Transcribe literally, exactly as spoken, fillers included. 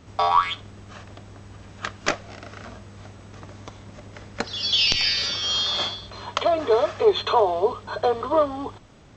Kanga is tall and Roo